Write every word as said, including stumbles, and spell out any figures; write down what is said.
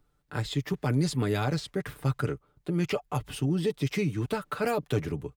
اسہ چھ پننس معیارس پیٹھ فخر تہٕ مےٚ چھ افسوس ز ژےٚ چھُے یوتاہ خراب تجربہٕ۔